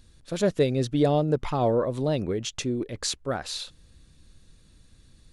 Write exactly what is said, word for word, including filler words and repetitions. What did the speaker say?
Such a thing is beyond the power of language to express.